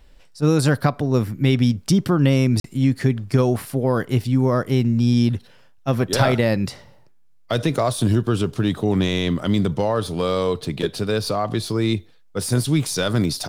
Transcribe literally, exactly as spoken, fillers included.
So those are a couple of maybe deeper names you could go for if you are in need of a yeah. tight end. I think Austin Hooper's a pretty cool name. I mean, the bar's low to get to this, obviously, but since week seven, he's